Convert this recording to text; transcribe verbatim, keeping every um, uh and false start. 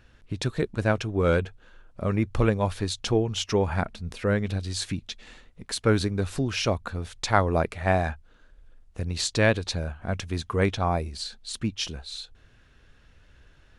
He took it without a word, only pulling off his torn straw hat and throwing it at his feet, exposing the full shock of tow-like hair. Then he stared at her out of his great eyes, speechless.